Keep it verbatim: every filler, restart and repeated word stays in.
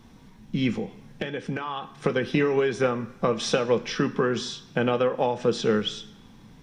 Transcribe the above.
evil. And if not for the heroism of several troopers and other officers